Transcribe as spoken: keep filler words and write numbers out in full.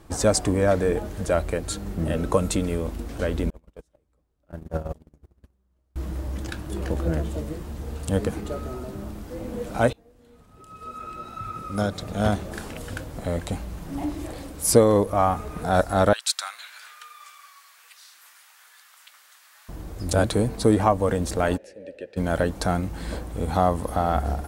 It's just to wear the jacket mm. and continue riding the motorcycle. And um, okay. Hi. That. Uh, okay. So uh, a, a right turn. That way. So you have orange lights indicating a right turn. You have uh,